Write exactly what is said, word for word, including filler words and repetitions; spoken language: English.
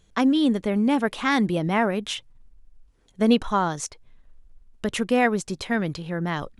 I mean that there never can be a marriage." Then he paused, but Tregear was determined to hear him out.